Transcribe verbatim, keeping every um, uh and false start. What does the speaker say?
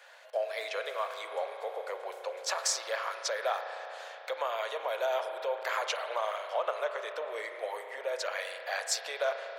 放棄咗呢個以往嗰個嘅活動測試嘅限制啦。咁啊，因為咧好多家長啦，可能咧佢哋都會礙於咧就係誒自己咧